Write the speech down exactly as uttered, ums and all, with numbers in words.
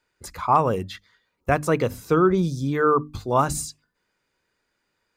college, that's like a thirty year plus